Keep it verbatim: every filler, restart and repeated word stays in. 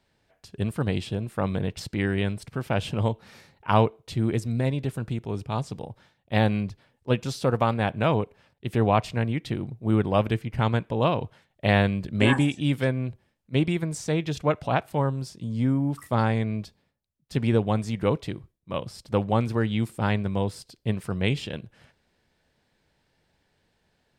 information from an experienced professional out to as many different people as possible. And like, just sort of on that note, if you're watching on YouTube, we would love it if you comment below, and maybe yes. even maybe even say just what platforms you find to be the ones you go to most, the ones where you find the most information.